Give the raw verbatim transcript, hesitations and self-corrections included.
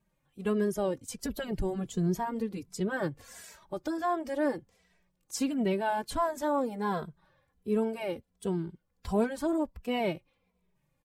이러면서 직접적인 도움을 주는 사람들도 있지만 어떤 사람들은 지금 내가 처한 상황이나 이런 게 좀 덜 서럽게